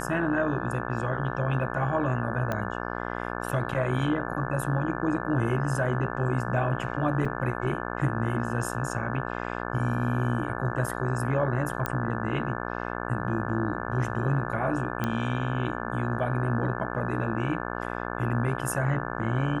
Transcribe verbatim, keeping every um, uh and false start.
acontecendo, né? Os episódios, então ainda tá rolando, na verdade. Só que aí acontece um monte de coisa com eles, aí depois dá um, tipo uma deprê neles, assim, sabe? E acontece coisas violentas com a família dele, do, do- dos dois no caso, e, e o Wagner Moura, o papel dele ali, ele meio que se arrepende.